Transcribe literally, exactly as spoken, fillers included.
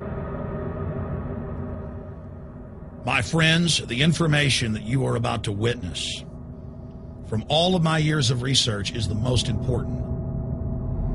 My friends, the information that you are about to witness from all of my years of research is the most important.